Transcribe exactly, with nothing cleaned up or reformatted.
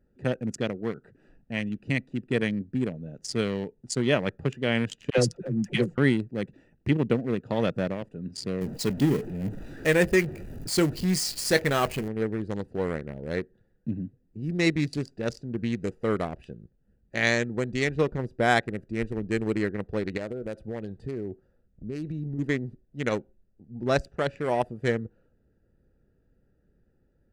cut and it's got to work, and you can't keep getting beat on that. So so yeah, like push a guy in his chest and get free. Like people don't really call that that often. So so do it. You know? And I think so. He's second option whenever he's on the floor right now, right? Mm-hmm. He maybe is just destined to be the third option. And when D'Angelo comes back, and if D'Angelo and Dinwiddie are going to play together, that's one and two. Maybe moving, you know, less pressure off of him.